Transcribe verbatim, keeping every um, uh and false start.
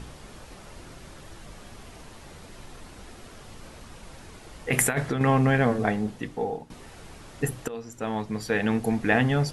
Exacto, no, no era online, tipo, es- todos estábamos, no sé, en un cumpleaños,